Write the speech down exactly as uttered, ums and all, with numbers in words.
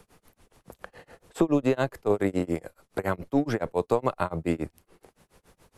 Sú ľudia, ktorí priam túžia potom, aby